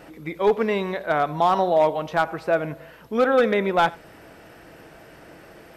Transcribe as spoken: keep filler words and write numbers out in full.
The opening uh, monologue on chapter seven literally made me laugh.